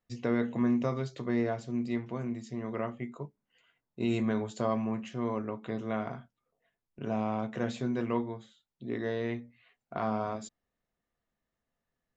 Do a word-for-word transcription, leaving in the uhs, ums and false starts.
Si te había comentado, estuve hace un tiempo en diseño gráfico y me gustaba mucho lo que es la, la creación de logos. Llegué a